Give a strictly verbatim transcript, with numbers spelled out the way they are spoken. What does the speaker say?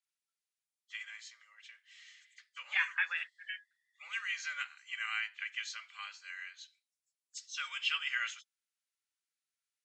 Dana, I assume you were too. The only, yeah, I would. Mm-hmm. The only reason, you know, I, I give some pause there is, so when Shelby Harris was